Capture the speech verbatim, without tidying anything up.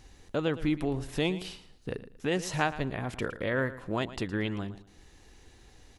Other people think that this happened after Eric went to Greenland.